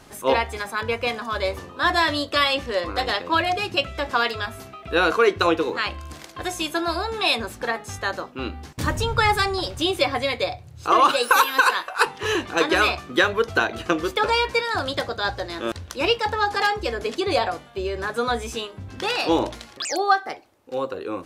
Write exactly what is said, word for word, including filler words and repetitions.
スクラッチのさんびゃくえんの方です。まだ未開封だからこれで結果変わります。じゃあこれ一旦置いとこう。はい、私その運命のスクラッチした後、うん、パチンコ屋さんに人生初めて一人で行ってみました。あのね、ギャンブったギャンブった人がやってるのを見たことあったのよ、うん、やり方わからんけどできるやろっていう謎の自信で、うん、大当たり大当たり、うん、